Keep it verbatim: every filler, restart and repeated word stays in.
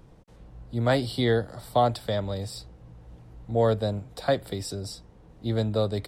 You might hear font families more than typefaces, even though they